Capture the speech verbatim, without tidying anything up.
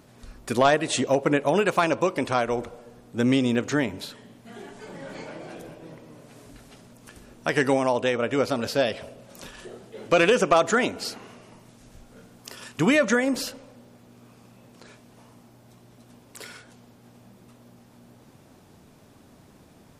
Delighted, she opened it only to find a book entitled The Meaning of Dreams. I could go on all day, but I do have something to say. But it is about dreams. Do we have dreams?